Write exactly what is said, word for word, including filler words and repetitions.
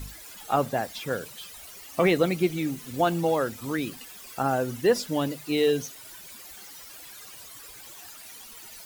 of that church. Okay, let me give you one more Greek. Uh, this one is